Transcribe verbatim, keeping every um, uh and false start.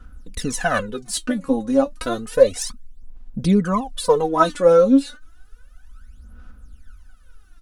his hand and sprinkled the upturned face. "Dewdrops on a white rose?"